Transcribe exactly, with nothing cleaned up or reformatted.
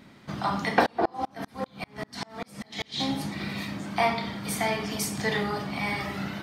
um, the people, the food, and the tourist attractions, and besides this through and